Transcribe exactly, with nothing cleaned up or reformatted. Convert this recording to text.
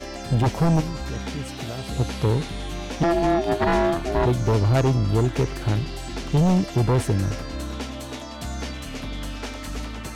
যখন practice class হতো ᱮᱠ ᱵᱮᱵᱚᱦᱟᱨᱤᱧ ᱧᱮᱞ ᱠᱮᱫ ᱠᱷᱟᱱ ᱤᱧᱤᱧ ᱩᱫᱟᱹᱥᱮᱱᱟ।